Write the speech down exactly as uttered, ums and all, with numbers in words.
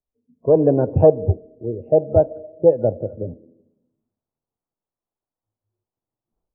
كل ما تحبه ويحبك تقدر تخدمه.